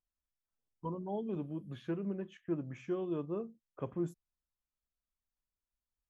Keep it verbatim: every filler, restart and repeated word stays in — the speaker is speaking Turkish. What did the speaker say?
Sonra ne oluyordu? Bu dışarı mı ne çıkıyordu? Bir şey oluyordu. Kapı üstü